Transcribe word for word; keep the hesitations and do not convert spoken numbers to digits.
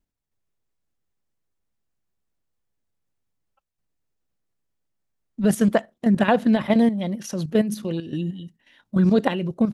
بس انت انت عارف ان احيانا يعني السسبنس وال والمتعه اللي بيكون